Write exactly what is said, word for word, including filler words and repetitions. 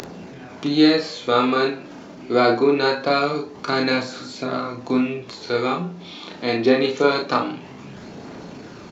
P S Raman, Ragunathar Kanagasuntheram and Jennifer Tham